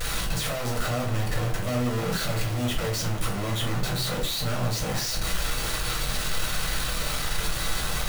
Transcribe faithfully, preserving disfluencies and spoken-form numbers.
As far as the card maker, the value looks like a huge base sample measurement of such snow as this.